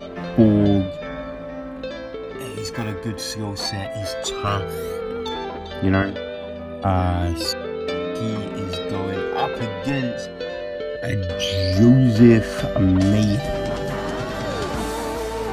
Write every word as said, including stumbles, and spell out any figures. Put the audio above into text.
Bog. He's got a good skill set, he's tough, you know. Uh, he is going up against a Joseph Maiden.